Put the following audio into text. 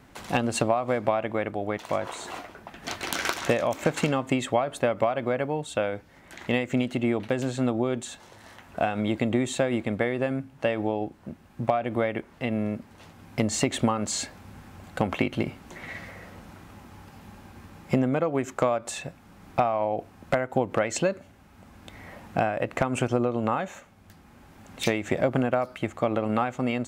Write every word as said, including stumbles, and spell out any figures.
and the Surviveware biodegradable wet wipes. There are fifteen of these wipes. They are biodegradable, so you know if you need to do your business in the woods, um, you can do so. You can bury them. They will biodegrade in in six months completely. In the middle we've got our paracord bracelet. Uh, it comes with a little knife. So if you open it up, you've got a little knife on the inside.